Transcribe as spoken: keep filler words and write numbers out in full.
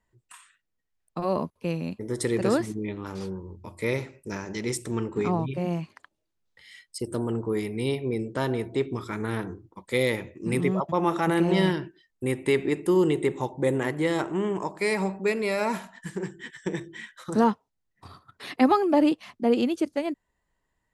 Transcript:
Oh, oke. Itu cerita Terus? seminggu yang lalu. Oke. Nah, jadi temanku ini, Oh, oke. si temanku ini minta nitip makanan. Oke, nitip Mm-mm. apa makanannya? Oke. Nitip itu, nitip Hokben aja. Hmm, oke, Hokben ya. Loh, emang dari dari ini ceritanya